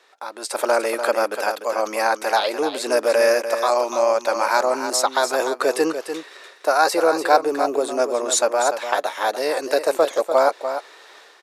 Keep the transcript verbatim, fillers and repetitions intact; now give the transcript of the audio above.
ኣብ ዝተፈላለዩ ከባቢታት ኦሮሚያ ተላዒሉ ብዝነበረ ተቃውሞ ተማሃሮን ሰዓበ ህውከትን ተኣሲሮም ካብ መንጎ ዝነበሩ ሰባት ሓደ ሓደ እንተተፈትሑ እኳ